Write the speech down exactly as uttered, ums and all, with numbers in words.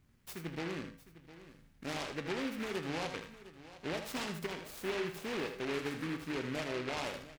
to the balloon. Now, the balloon's made of rubber. Electrons don't flow through it the way they do through a metal wire.